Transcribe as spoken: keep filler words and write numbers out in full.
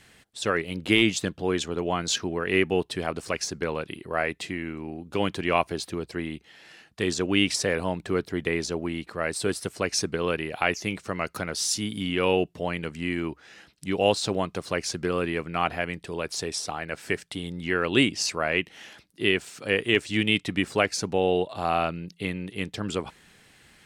sorry, engaged employees were the ones who were able to have the flexibility, right, to go into the office two or three days a week, stay at home two or three days a week, right? So it's the flexibility. I think from a kind of C E O point of view, you also want the flexibility of not having to, let's say, sign a fifteen-year lease, right? If if you need to be flexible um, in in terms of